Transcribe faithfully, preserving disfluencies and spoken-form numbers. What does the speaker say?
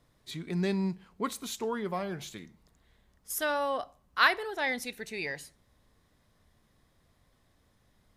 And then, what's the story of Iron Steed? So, I've been with Iron Steed for two years.